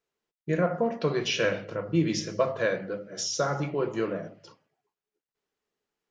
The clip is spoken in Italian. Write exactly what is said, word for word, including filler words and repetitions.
Il rapporto che c'è tra Beavis e Butt-Head è sadico e violento.